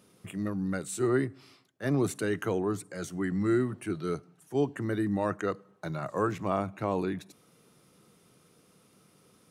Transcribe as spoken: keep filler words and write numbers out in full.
Member Matsui and with stakeholders as we move to the full committee markup, and I urge my colleagues